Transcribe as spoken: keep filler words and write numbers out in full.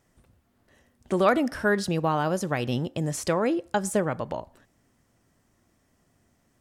The Lord encouraged me while I was writing in the story of Zerubbabel.